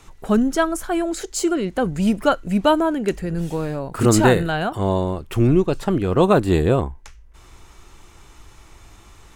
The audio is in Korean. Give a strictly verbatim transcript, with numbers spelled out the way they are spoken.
권장 사용 수칙을 일단 위가, 위반하는 게 되는 거예요. 그렇지 않나요? 어, 종류가 참 여러 가지예요.